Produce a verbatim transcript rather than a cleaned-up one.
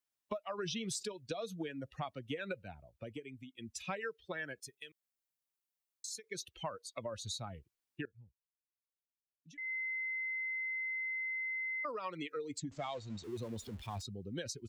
But our regime still does win the propaganda battle by getting the entire planet to implement the sickest parts of our society here at home. Around in the early two thousands, it was almost impossible to miss. It was